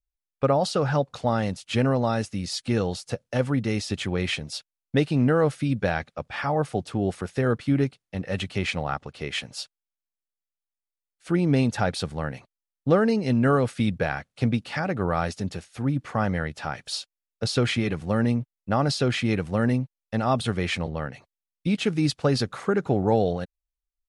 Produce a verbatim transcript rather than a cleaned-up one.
but also help clients generalize these skills to everyday situations, making neurofeedback a powerful tool for therapeutic and educational applications. Three main types of learning. Learning in neurofeedback can be categorized into three primary types: associative learning, non-associative learning, and observational learning. Each of these plays a critical role in